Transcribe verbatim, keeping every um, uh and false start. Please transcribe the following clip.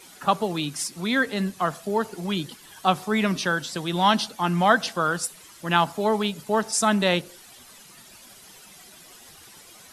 couple weeks. We are in our fourth week of Freedom Church. So we launched on March first. We're now four week, fourth Sunday